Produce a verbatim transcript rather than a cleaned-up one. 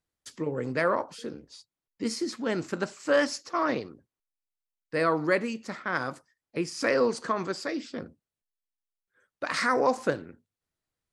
exploring their options. This is when, for the first time, they are ready to have a sales conversation. But how often